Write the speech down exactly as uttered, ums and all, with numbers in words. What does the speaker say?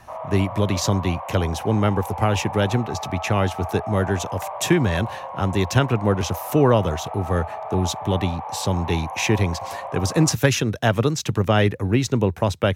the Bloody Sunday killings. One member of the Parachute Regiment is to be charged with the murders of two men and the attempted murders of four others over those Bloody Sunday shootings. There was insufficient evidence to provide a reasonable prospect